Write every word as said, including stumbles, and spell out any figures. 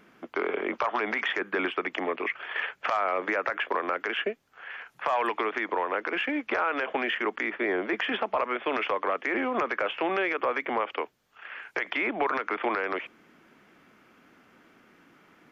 ε, υπάρχουν ενδείξεις για την τέλεση του αδικήματος, θα διατάξει προανάκριση. Θα ολοκληρωθεί η προανάκριση και αν έχουν ισχυροποιηθεί οι ενδείξεις θα παραπεμφθούν στο ακροατήριο να δικαστούν για το αδίκημα αυτό. Εκεί μπορούν να κριθούν ένοχοι.